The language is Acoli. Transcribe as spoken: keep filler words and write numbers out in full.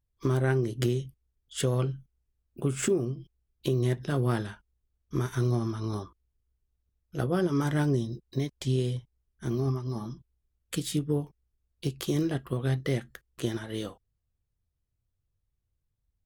ma rangigi col gucung inget lawala ma angom angom. Lawala ma rangine tye angom angom kicibo i kin latwoke adek gin aryo.